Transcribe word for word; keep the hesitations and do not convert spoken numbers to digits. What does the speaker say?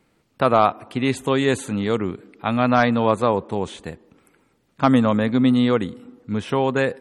ただ、キリストイエスによる贖いの技を通して、神の恵みにより無償で